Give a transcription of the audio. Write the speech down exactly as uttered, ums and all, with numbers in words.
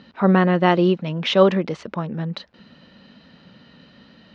Her manner that evening showed her disappointment.